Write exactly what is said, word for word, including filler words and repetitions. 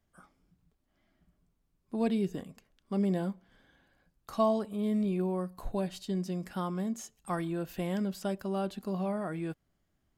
But what do you think? Let me know. Call in your questions and comments. Are you a fan of psychological horror? Are you a